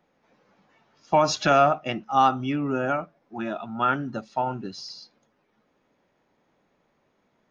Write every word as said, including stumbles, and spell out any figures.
Foster and R. Murrer were among the founders.